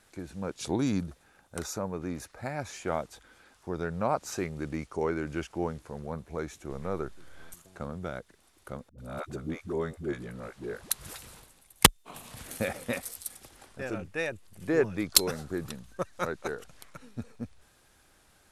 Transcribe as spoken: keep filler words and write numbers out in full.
as much lead as some of these pass shots where they're not seeing the decoy, they're just going from one place to another. Coming back. Come, that's a decoying pigeon right there. That's yeah, a dead, dead decoying pigeon right there.